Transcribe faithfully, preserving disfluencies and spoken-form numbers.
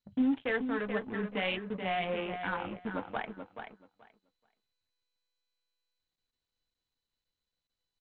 Can you share sort of what your day-to-day um, could look like?